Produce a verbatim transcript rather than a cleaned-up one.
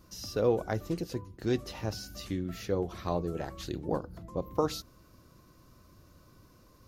So I think it's a good test to show how they would actually work. But first,